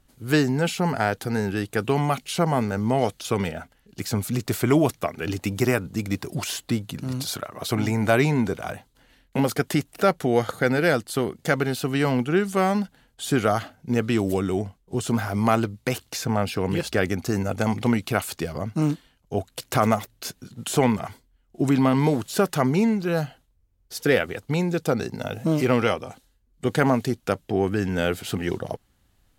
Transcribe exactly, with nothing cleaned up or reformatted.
Viner som är tanninrika, de matchar man med mat som är liksom lite förlåtande, lite gräddig, lite ostig, mm. lite sådär, va? Som lindar in det där. Om man ska titta på generellt så Cabernet Sauvignon-druvan, Syrah, Nebbiolo och som här Malbec som man kör med i Argentina, de, de är ju kraftiga, va? Mm. Och Tannat, sådana. Och vill man motsatt ha mindre strävhet, mindre tanniner mm. i de röda, då kan man titta på viner som är gjorda av